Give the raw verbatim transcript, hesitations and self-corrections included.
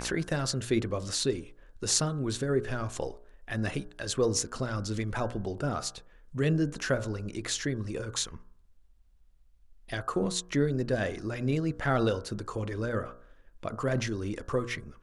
three thousand feet above the sea, the sun was very powerful, and the heat, as well as the clouds of impalpable dust, rendered the travelling extremely irksome. Our course during the day lay nearly parallel to the Cordillera, but gradually approaching them.